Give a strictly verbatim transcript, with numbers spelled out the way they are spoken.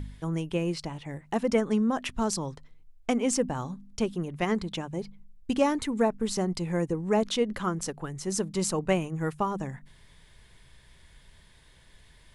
only gazed at her, evidently much puzzled, and Isabel, taking advantage of it, began to represent to her the wretched consequences of disobeying her father.